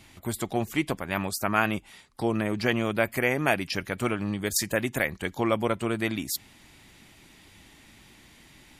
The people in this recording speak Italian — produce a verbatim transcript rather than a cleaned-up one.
questo conflitto. Parliamo stamani con Eugenio Da Crema, ricercatore all'Università di Trento e collaboratore dell'I S P.